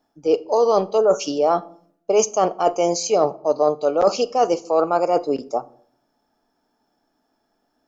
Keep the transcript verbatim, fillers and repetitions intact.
de odontología prestan atención odontológica de forma gratuita.